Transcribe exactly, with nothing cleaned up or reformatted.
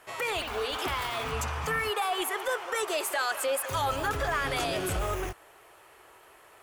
Big weekend. Three days of the biggest artists on the planet.